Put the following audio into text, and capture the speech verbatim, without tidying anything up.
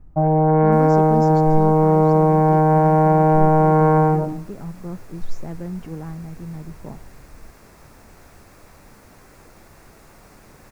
Number sequence is T five seven eight nine two. Date of birth is seventh July nineteen ninety-four.